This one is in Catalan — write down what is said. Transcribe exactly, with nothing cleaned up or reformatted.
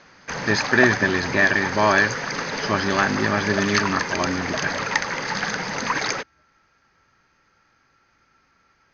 Després de les Guerres Bòer, Swazilàndia va esdevenir una colònia britànica.